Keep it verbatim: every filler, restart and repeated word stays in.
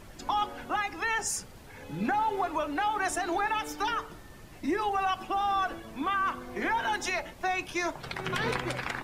talk like this, no one will notice, and when I stop, you will applaud my energy. Thank you. Thank you.